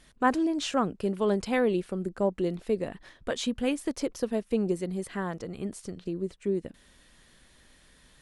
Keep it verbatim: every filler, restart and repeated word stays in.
Madeline shrunk involuntarily from the goblin figure, but she placed the tips of her fingers in his hand and instantly withdrew them.